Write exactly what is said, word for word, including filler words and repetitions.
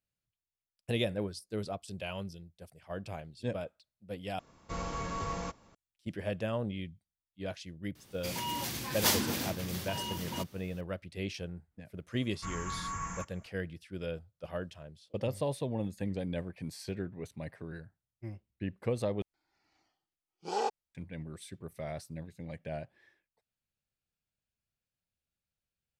and again, there was there was ups and downs and definitely hard times, yeah. but but yeah, keep your head down. You you actually reaped the benefits of having invested in your company and a reputation yeah. for the previous years that then carried you through the the hard times. But that's also one of the things I never considered with my career, hmm. because I was and we were super fast and everything like that.